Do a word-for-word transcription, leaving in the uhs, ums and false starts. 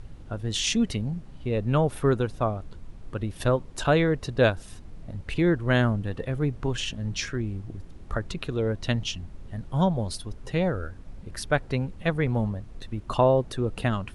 Of his shooting he had no further thought, but he felt tired to death, and peered round at every bush and tree with particular attention, and almost with terror, expecting every moment to be called to account